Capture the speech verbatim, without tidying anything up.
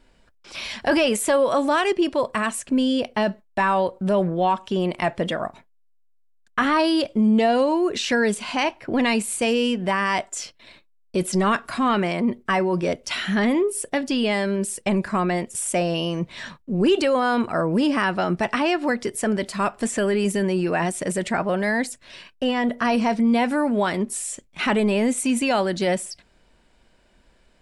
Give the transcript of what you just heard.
Okay, so a lot of people ask me about the walking epidural. I know sure as heck when I say that it's not common, I will get tons of D Ms and comments saying, we do them or we have them. But I have worked at some of the top facilities in the U S as a travel nurse, and I have never once had an anesthesiologist